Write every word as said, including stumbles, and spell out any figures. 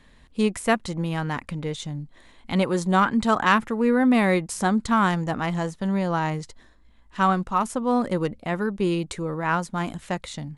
He accepted me on that condition, and it was not until after we were married some time that my husband realized how impossible it would ever be to arouse my affection.